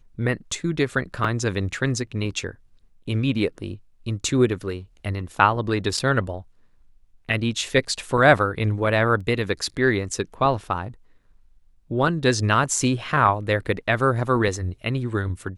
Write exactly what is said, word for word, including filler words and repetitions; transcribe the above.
meant two different kinds of intrinsic nature, immediately, intuitively, and infallibly discernible, and each fixed forever in whatever bit of experience it qualified. One does not see how there could ever have arisen any room for